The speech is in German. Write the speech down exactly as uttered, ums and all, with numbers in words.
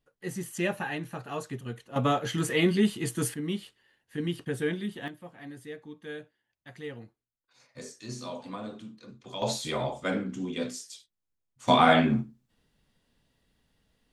es ist sehr vereinfacht ausgedrückt, aber schlussendlich ist das für mich, für mich persönlich einfach eine sehr gute Erklärung. Es ist auch, ich meine, du brauchst ja auch, wenn du jetzt vor allem